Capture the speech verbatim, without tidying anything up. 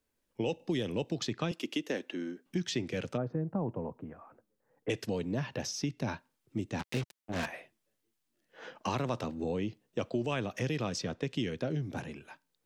Loppujen lopuksi kaikki kiteytyy yksinkertaiseen tautologiaan. Et voi nähdä sitä, mitä et näe. Arvata voi ja kuvailla erilaisia tekijöitä ympärillä.